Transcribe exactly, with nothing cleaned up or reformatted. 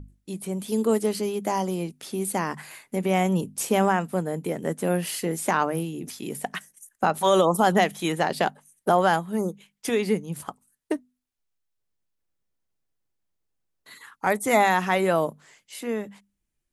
以前听过，就是意大利披萨那边，你千万不能点的就是夏威夷披萨，把菠萝放在披萨上，老板会追着你跑。而且还有是